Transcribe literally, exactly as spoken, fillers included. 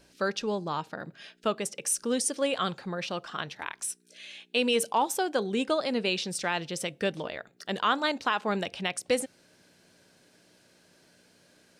virtual law firm focused exclusively on commercial contracts. Amy is also the legal innovation strategist at Good Lawyer, an online platform that connects business